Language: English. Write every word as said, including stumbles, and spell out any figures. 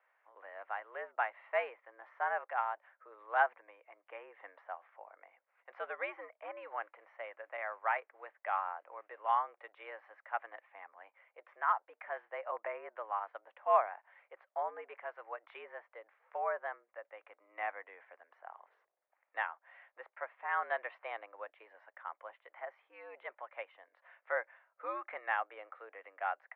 live. I live by faith in the Son of God who loved me and gave himself for me. And so the reason anyone can say that they are right with God or belong to Jesus' covenant family, it's not because they obeyed the laws of the Torah. It's only because of what Jesus did for them that they could never do for themselves. Now, this profound understanding of what Jesus accomplished, it has huge implications for who can now be included in God's